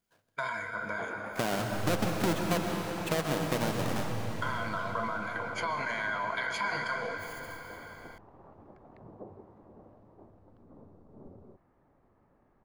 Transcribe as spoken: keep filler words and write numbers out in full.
ได้ครับได้อ่าแล้วคุณพี่ชอบชอบหนังประมาณไหนอ่าหนังประมาณไหนผมชอบแนวแอคชั่นครับผม